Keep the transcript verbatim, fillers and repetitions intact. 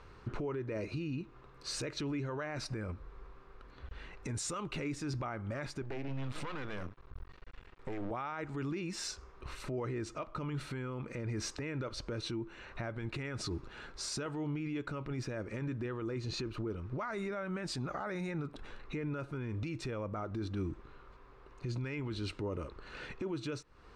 reported that he sexually harassed them, in some cases by masturbating in front of them. A wide release for his upcoming film and his stand-up special have been canceled. Several media companies have ended their relationships with him. Why you not mention? I didn't hear, no, hear nothing in detail about this dude. His name was just brought up. It was just